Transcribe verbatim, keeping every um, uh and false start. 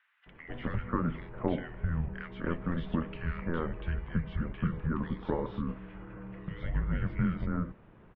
Just try to help you answer as best you can, keep you keep you out of the process. Anything you need, man.